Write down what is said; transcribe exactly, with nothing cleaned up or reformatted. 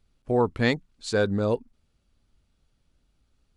"Poor Pink," said Milt.